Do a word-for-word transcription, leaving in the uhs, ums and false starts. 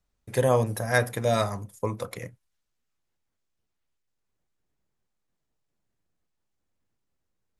فاكرها وانت قاعد كده عند طفولتك يعني.